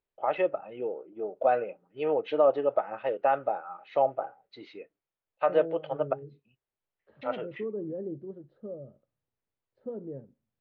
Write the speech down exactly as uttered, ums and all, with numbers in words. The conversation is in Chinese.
滑雪板有有关联吗？因为我知道这个板还有单板啊、双板这些，它在不同的板型。它的说的原理都是侧侧面